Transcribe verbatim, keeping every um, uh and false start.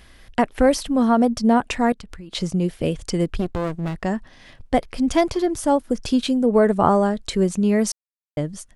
At first, Muhammad did not try to preach his new faith to the people of Mecca, but contented himself with teaching the word of Allah to his nearest relatives,